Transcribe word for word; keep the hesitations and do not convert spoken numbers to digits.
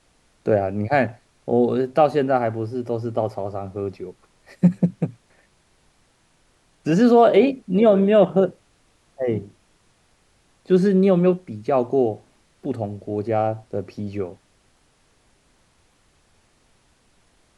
对啊，你看我到现在还不是都是到超商喝酒，只是说，诶，你有没有喝？哎，就是你有没有比较过不同国家的啤酒？